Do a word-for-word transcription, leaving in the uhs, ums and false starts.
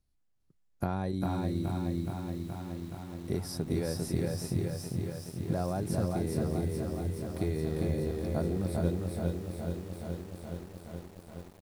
Ay, ay, ay, ay, ay, eso te iba a decir, sí, sí, sí, la balsa que, que, que algunos, algunos, algunos